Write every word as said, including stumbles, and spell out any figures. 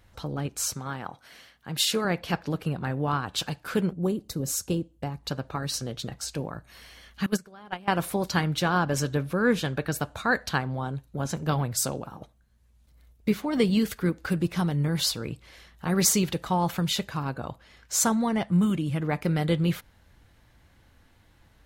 polite smile. I'm sure I kept looking at my watch. I couldn't wait to escape back to the parsonage next door. I was glad I had a full-time job as a diversion because the part-time one wasn't going so well. Before the youth group could become a nursery, I received a call from Chicago. Someone at Moody had recommended me